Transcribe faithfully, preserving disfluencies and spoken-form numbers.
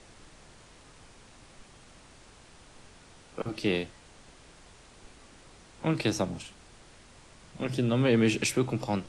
Ok. Ok, ça marche. Ok, non, mais, mais je, je peux comprendre.